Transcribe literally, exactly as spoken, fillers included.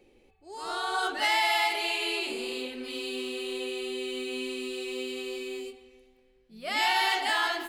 Uberi mi, jedan